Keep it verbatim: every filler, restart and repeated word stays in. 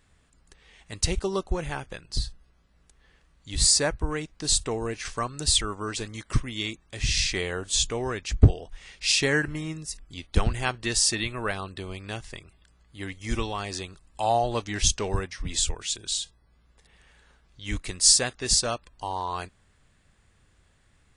And take a look what happens. You separate the storage from the servers and you create a shared storage pool. Shared means you don't have disks sitting around doing nothing. You're utilizing all of your storage resources. You can set this up on